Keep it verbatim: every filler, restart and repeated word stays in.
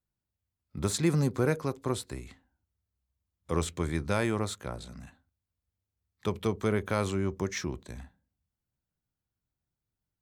Дослівний переклад простий. Розповідаю розказане. Тобто переказую почуте.